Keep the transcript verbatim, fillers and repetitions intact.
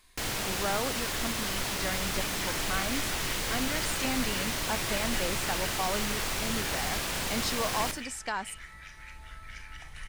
grow your company during difficult times, understanding a fan base that will follow you anywhere, and she will also discuss